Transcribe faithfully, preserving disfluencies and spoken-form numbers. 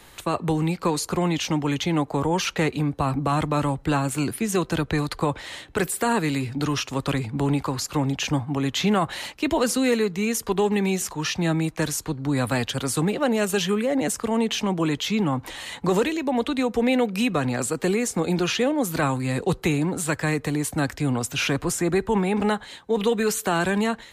bolnikov s kronično bolečino Koroške in pa Barbaro Plazl, fizioterapevtko, predstavili društvo torej bolnikov s kronično bolečino, ki povezuje ljudi s podobnimi izkušnjami ter spodbuja več razumevanja za življenje s kronično bolečino. Govorili bomo tudi o pomenu gibanja za telesno in duševno zdravje, o tem, zakaj je telesna aktivnost še posebej pomembna v obdobju staranja,